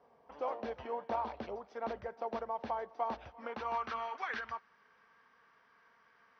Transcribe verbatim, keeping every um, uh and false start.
Talk the future, youths in the ghetto, what am I fight for? Me don't know why them a